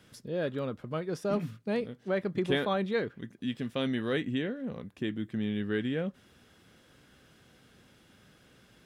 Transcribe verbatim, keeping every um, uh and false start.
Yeah, do you want to promote yourself, Nate? Where can people Can't, find you? You can find me right here on K B O O Community Radio.